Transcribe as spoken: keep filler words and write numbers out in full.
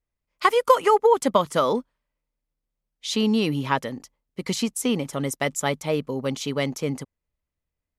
Have you got your water bottle?" She knew he hadn't, because she'd seen it on his bedside table when she went in to